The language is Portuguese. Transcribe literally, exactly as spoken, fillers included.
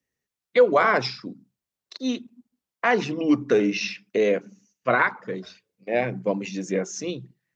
Eu acho que as lutas é, fracas, né, vamos dizer assim,